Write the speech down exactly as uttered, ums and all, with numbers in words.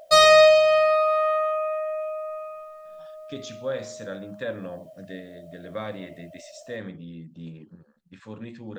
che ci può essere all'interno de- delle varie dei, dei sistemi di, di- di fornitura